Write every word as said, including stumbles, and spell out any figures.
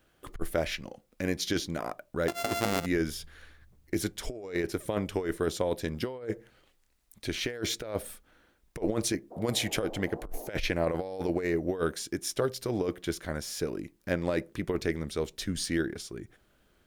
professional, and it's just not, right? Social media is, is a toy. It's a fun toy for us all to enjoy, to share stuff. But once it once you start to make a profession out of all the way it works, it starts to look just kind of silly. And like people are taking themselves too seriously.